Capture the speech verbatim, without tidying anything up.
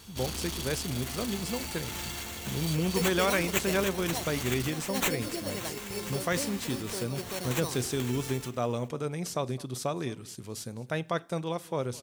Bom que você tivesse muitos amigos não crentes. No mundo melhor ainda, você já levou eles para a igreja e eles são crentes, mas não faz sentido. Você não, não adianta você ser luz dentro da lâmpada nem sal dentro do saleiro, se você não está impactando lá fora.